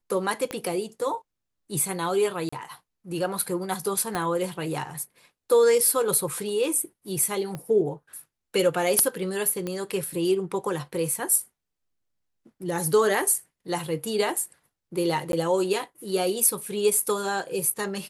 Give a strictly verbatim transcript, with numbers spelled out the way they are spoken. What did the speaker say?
tomate picadito y zanahoria rallada. Digamos que unas dos zanahorias ralladas. Todo eso lo sofríes y sale un jugo. Pero para eso primero has tenido que freír un poco las presas, las doras, las retiras de la, de la olla y ahí sofríes toda esta mezcla